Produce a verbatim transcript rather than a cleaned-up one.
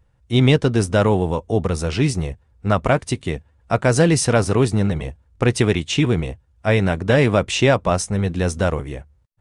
и методы здорового образа жизни на практике оказались разрозненными, противоречивыми, а иногда и вообще опасными для здоровья.